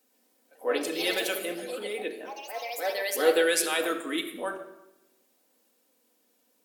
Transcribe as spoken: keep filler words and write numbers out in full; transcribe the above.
according to the image of him who created him, where there is neither Greek nor